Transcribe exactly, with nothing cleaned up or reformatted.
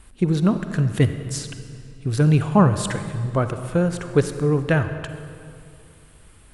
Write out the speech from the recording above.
He was not convinced. He was only horror-stricken by the first whisper of doubt.